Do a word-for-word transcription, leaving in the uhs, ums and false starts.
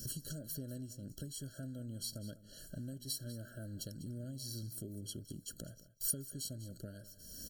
If you can't feel anything, place your hand on your stomach and notice how your hand gently rises and falls with each breath. Focus on your breath.